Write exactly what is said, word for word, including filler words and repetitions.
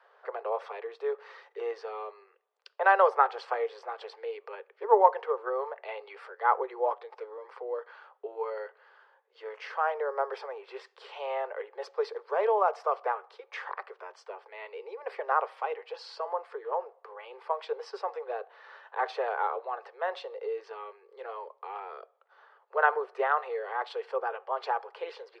recommend all fighters do is, um, and I know it's not just fighters, it's not just me, but if you ever walk into a room and you forgot what you walked into the room for, or you're trying to remember something you just can't, or you misplaced it, write all that stuff down. Keep track of that stuff, man. And even if you're not a fighter, just someone for your own brain function. This is something that actually I, I wanted to mention is, um, you know, uh, when I moved down here, I actually filled out a bunch of applications because